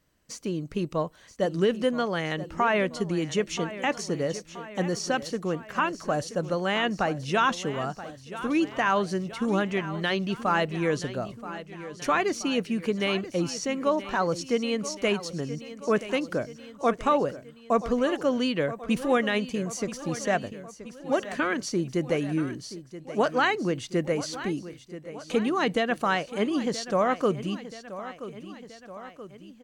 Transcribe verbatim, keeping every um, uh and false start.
Philistine people that lived in the land prior to the Egyptian exodus and the subsequent conquest of the land by Joshua three thousand two hundred ninety-five years ago. Try to see if you can name a single Palestinian statesman or thinker or poet or political leader before nineteen sixty-seven. What currency did they use? What language did they speak? Can you identify any historical details?